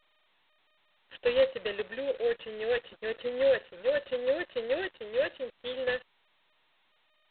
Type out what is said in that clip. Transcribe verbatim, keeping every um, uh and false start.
что я тебя люблю очень, не очень, не очень, не очень, не очень, не очень, не очень, не очень сильно.